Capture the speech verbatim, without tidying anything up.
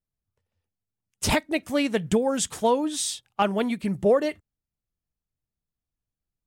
technically the doors close on when you can board it